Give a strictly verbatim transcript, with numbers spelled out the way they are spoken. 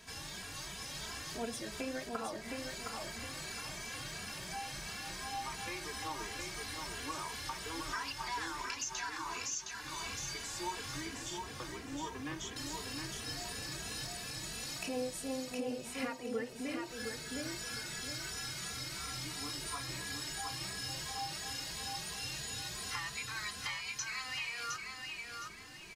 What is your favorite What color? is your favorite color? My favorite color is, well, I don't know. Right now, it's turquoise. It's sort of greenish, but with more dimensions. More dimensions. Can you sing me happy birthday? Happy birthday? You wouldn't like it. Happy birthday to you.